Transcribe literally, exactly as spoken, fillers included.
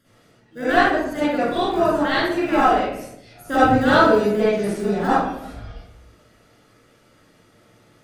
Remember to take a full course on antibiotics. Stopping early is dangerous for your health.